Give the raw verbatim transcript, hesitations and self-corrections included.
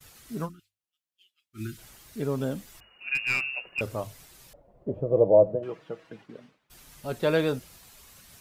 इन्होंने इन्होंने था इस तरह बाद में जो एक्सेप्ट किया और चले गए।